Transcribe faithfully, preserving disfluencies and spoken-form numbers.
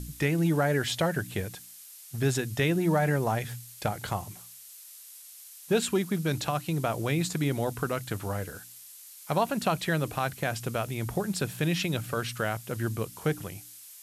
Daily Writer Starter Kit, visit daily writer life dot com. This week we've been talking about ways to be a more productive writer. I've often talked here on the podcast about the importance of finishing a first draft of your book quickly.